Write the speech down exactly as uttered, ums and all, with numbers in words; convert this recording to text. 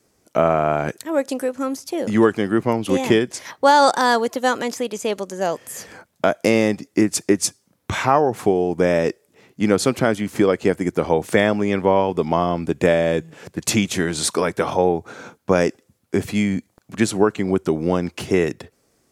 Uh, I worked in group homes too. You worked in group homes yeah. with kids? Well, uh, with developmentally disabled adults. Uh, and it's it's powerful that, you know, sometimes you feel like you have to get the whole family involved, the mom, the dad, the teachers, like the whole, but if you just working with the one kid